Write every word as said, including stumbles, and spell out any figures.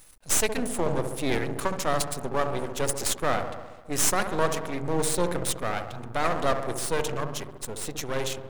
A second form of fear, in contrast to the one we have just described, is psychologically more circumscribed and bound up with certain objects or situations.